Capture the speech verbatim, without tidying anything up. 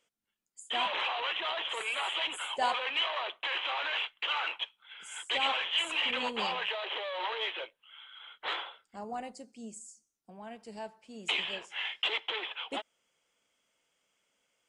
Stop. You apologize for nothing? Stop. Well, then you're a dishonest cunt. Stop because you screaming. Need to apologize for a reason. I wanted to peace. I wanted to have peace because... Keep peace. Be